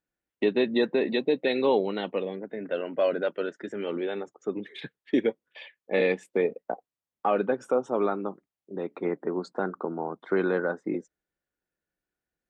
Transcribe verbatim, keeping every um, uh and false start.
Yo te yo te yo te tengo una, perdón que te interrumpa ahorita, pero es que se me olvidan las cosas muy rápido. Este, a ahorita que estabas hablando de que te gustan como thriller así